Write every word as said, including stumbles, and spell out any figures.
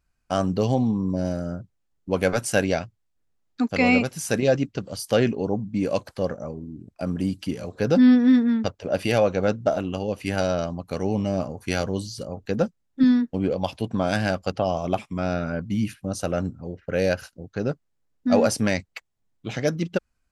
عندهم آه، وجبات سريعة. اوكي. فالوجبات السريعة دي بتبقى ستايل أوروبي أكتر أو أمريكي أو كده. امم. فبتبقى فيها وجبات بقى اللي هو فيها مكرونة أو فيها رز أو كده، امم. وبيبقى محطوط معاها قطع لحمة بيف مثلا أو فراخ أو كده، أو امم. أسماك. الحاجات دي